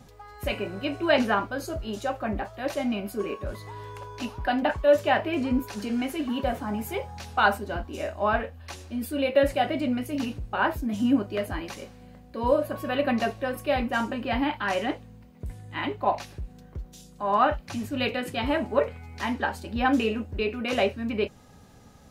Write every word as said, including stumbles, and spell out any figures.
Second, give two examples of each of conductors and insulators. Conductors क्या थे जिन जिनमें से हीट आसानी से पास हो जाती है, और इंसुलेटर्स क्या थे जिनमें से हीट पास नहीं होती आसानी से. तो सबसे पहले कंडक्टर्स के एग्जांपल क्या है, आयरन एंड कॉपर, और इंसुलेटर्स क्या है, वुड एंड प्लास्टिक. ये हम डे टू डे लाइफ में भी देख